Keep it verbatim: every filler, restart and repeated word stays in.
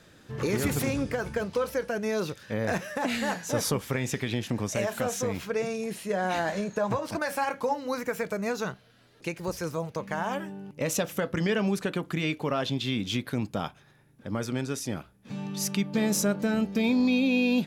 Esse eu... sim, can- cantor sertanejo. É, essa sofrência que a gente não consegue essa ficar sem. Essa sofrência. Então, vamos começar com música sertaneja? O que, que vocês vão tocar? Essa foi a primeira música que eu criei coragem de, de cantar. É mais ou menos assim, ó. Diz que pensa tanto em mim,